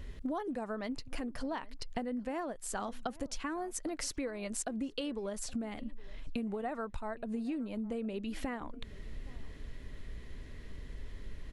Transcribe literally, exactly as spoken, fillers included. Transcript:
One government can collect and avail itself of the talents and experience of the ablest men, in whatever part of the Union they may be found.